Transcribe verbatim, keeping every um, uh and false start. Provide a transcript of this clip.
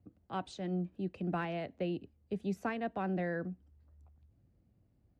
option, you can buy it. They, if you sign up on their